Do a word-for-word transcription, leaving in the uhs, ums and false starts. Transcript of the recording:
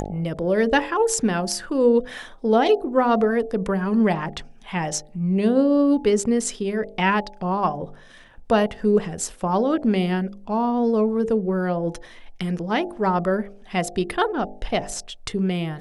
Nibbler the house mouse, who, like Robber the brown rat, has no business here at all, but who has followed man all over the world and, like Robber, has become a pest to man.